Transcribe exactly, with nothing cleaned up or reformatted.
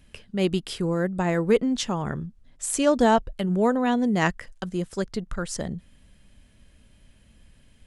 may be cured by a written charm, sealed up and worn around the neck of the afflicted person.